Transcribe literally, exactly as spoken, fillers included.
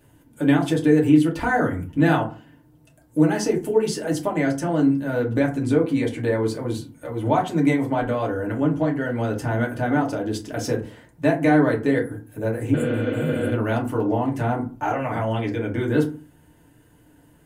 announced yesterday that he's retiring. Now, when I say forty, it's funny. I was telling uh, Beth and Zoki yesterday. I was I was I was watching the game with my daughter, and at one point during one of the time timeouts, I just I said, that guy right there, that he's been around for a long time. I don't know how long he's going to do this.